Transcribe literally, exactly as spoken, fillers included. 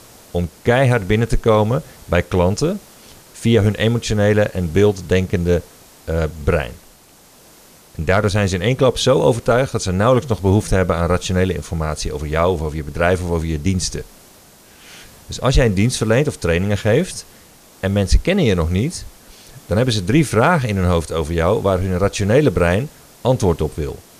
om keihard binnen te komen bij klanten via hun emotionele en beelddenkende uh, brein. En daardoor zijn ze in één klap zo overtuigd dat ze nauwelijks nog behoefte hebben aan rationele informatie over jou of over je bedrijf of over je diensten. Dus als jij een dienst verleent of trainingen geeft en mensen kennen je nog niet, dan hebben ze drie vragen in hun hoofd over jou waar hun rationele brein antwoord op wil.